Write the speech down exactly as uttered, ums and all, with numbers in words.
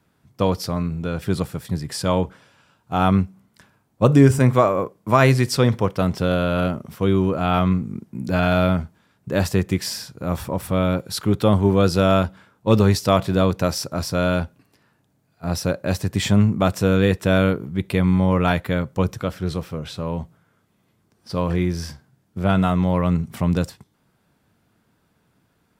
thoughts on the philosophy of music. So um, what do you think, why is it so important uh, for you, um, the, the aesthetics of, of uh, Scruton, who was, uh, although he started out as, as a as an aesthetician, but uh, later became more like a political philosopher. So, so he's well known more on from that.